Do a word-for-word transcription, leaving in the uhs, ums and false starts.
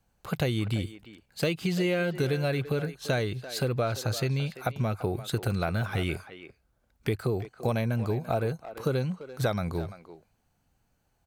फोथायो दि जायखिजाया दोरोङारिफोर जाय सोरबा सासेनि आत्माखौ जोथोन लानो हायो, बेखौ गनायनांगौ आरो फोरों जानांगौ।